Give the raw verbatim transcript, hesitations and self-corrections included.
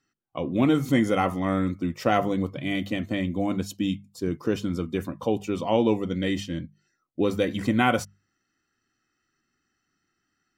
Uh, one of the things that I've learned through traveling with the AND campaign, going to speak to Christians of different cultures all over the nation, was that you cannot